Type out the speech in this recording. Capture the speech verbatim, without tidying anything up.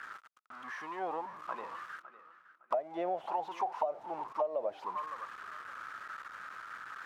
düşünüyorum hani ben Game of Thrones'a çok farklı umutlarla başladım.